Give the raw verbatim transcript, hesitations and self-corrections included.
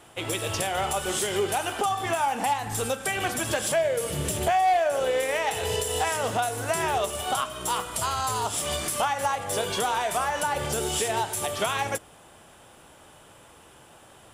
With the terror of the rude and the popular and handsome, the famous Mister Toad. Oh yes, oh hello, ha ha ha. I like to drive, I like to steer, I drive.